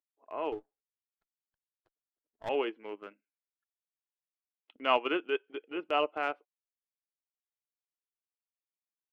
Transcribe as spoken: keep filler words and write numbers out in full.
Oh. Always moving. No, but this, this, this battle pass